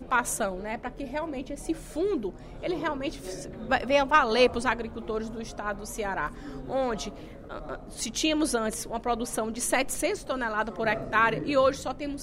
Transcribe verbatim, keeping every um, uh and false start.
participação, né, para que realmente esse fundo ele realmente venha valer para os agricultores do estado do Ceará, onde se tínhamos antes uma produção de setecentas toneladas por hectare e hoje só temos